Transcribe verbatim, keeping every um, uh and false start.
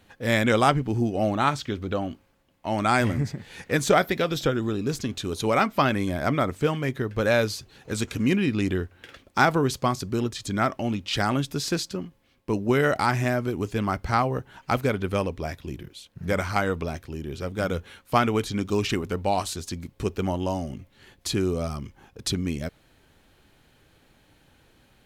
And there are a lot of people who own Oscars but don't own islands. And so I think others started really listening to it. So what I'm finding, I'm not a filmmaker, but as as a community leader, I have a responsibility to not only challenge the system, but where I have it within my power, I've got to develop black leaders. I've got to hire black leaders. I've got to find a way to negotiate with their bosses to put them on loan to um, to me.